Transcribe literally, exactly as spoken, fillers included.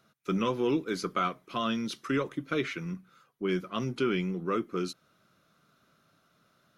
The novel is about Pine's preoccupation with undoing Roper's